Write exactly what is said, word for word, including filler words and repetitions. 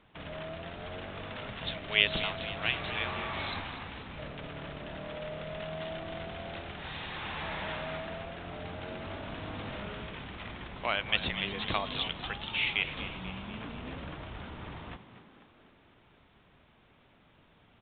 Some weird sounding rain tails. Quite admittingly, this car does look pretty shit.